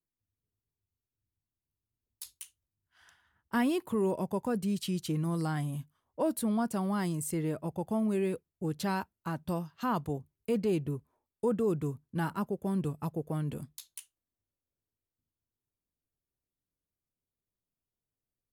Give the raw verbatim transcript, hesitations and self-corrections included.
Anyị kụrụ ọkụkọ dị iche iche n'ụlọ anyị. Otu nwata nwaanyị sịrị ọkụkọ nwere ụcha atọ, ha bụ edo edo, odo odo na akwụkwọ ndụ akwụkwọ ndụ.